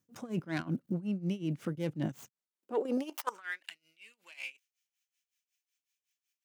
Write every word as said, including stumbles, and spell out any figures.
playground, we need forgiveness. But we need to learn a new way